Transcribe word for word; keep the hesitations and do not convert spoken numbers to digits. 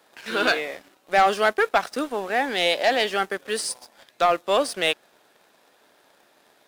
Puis, euh, ben, on joue un peu partout pour vrai, mais elle, elle joue un peu plus dans le poste, mais